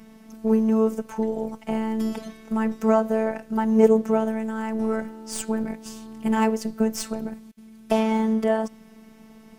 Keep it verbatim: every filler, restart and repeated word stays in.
We knew of the pool, and my brother, my middle brother and I were swimmers, and I was a good swimmer. And uh,